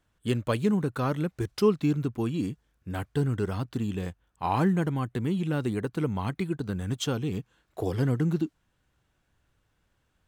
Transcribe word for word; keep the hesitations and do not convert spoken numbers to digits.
என் பையனோட கார்ல பெட்ரோல் தீர்ந்து போயி நட்டநடு ராத்திரியில ஆள் நடமாட்டமே இல்லாத இடத்துல மாட்டிக்கிட்டத நெனச்சாலே கொல நடுங்குது.